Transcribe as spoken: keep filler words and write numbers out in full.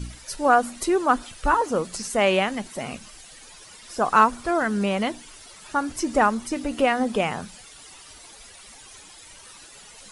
'Twas too much puzzled to say anything. So after a minute Humpty Dumpty began again.